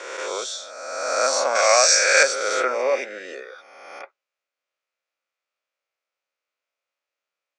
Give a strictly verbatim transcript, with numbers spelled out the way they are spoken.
Hausse sans grâce, seule voie régulière.